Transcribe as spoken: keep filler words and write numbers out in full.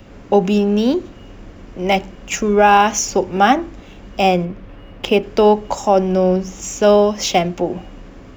Obimin, Natura Stoma and Ketoconazole Shampoo